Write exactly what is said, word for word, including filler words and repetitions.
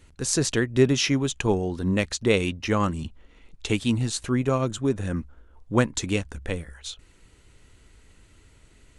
The sister did as she was told, and next day Johnny, taking his three dogs with him, went to get the pears.